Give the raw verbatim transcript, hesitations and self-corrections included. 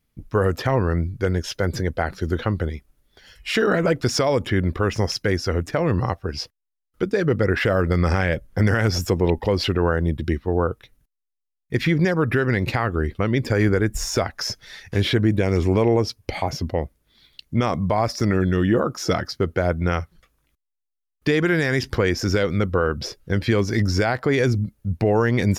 for a hotel room than expensing it back through the company. Sure, I like the solitude and personal space a hotel room offers, but they have a better shower than the Hyatt, and their house is a little closer to where I need to be for work. If you've never driven in Calgary, let me tell you that it sucks and should be done as little as possible. Not Boston or New York sucks, but bad enough. David and Annie's place is out in the burbs and feels exactly as boring and